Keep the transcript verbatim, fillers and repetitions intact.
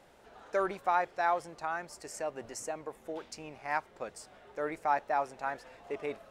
thirty-five thousand times to sell the December fourteen half puts. thirty-five thousand times. They paid